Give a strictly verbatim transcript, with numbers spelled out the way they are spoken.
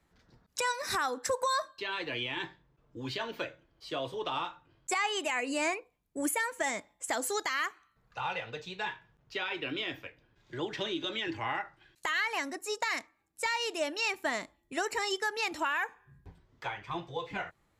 正好出锅，加一点盐、五香粉、小苏打，加一点盐、五香粉、小苏打，打两个鸡蛋，加一点面粉，揉成一个面团，打两个鸡蛋，加一点面粉，揉成一个面团，擀成薄片，